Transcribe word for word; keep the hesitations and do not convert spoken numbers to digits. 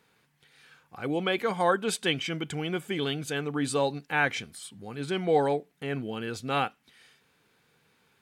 I will make a hard distinction between the feelings and the resultant actions. One is immoral and one is not.